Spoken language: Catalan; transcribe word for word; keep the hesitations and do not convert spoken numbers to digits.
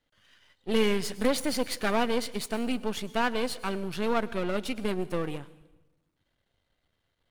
Les restes excavades estan dipositades al Museu Arqueològic de Vitòria.